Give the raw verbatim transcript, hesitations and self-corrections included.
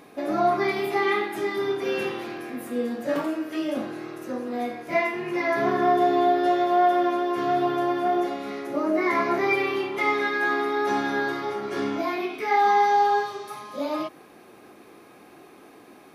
You'll always have to be concealed, don't feel, don't let them know. Well, now they know. Let it go, let it